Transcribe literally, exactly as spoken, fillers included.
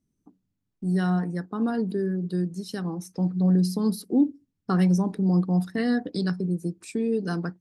Il y a, il y a pas mal de, de différences. Donc, dans le sens où, par exemple, mon grand frère, il a fait des études, un bac